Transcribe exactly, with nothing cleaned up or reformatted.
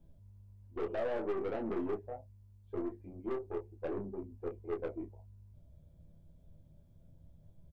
Dotada de gran belleza, se distinguió por su talento interpretativo.